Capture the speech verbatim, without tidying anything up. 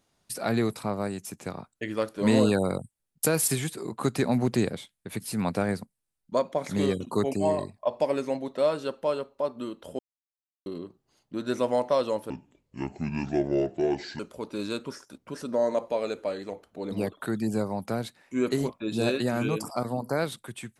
juste aller au travail, et cetera. Mais Exactement. euh, ça, c'est juste au côté embouteillage. Effectivement, t'as raison. Bah, parce que Mais euh, pour moi, côté... à part les embouteillages, il n'y a pas, y a pas de trop de, de désavantages en fait. Il n'y a que des avantages. Tu es protégé, tout, ce- tout ce dont on a parlé par exemple pour les Il y a motos. que des avantages. Tu es Et il y a, protégé, il y a tu un es... autre avantage que tu